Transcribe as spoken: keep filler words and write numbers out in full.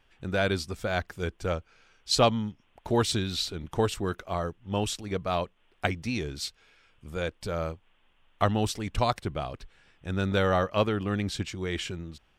and that is the fact that uh, some courses and coursework are mostly about ideas that uh, are mostly talked about, and then there are other learning situations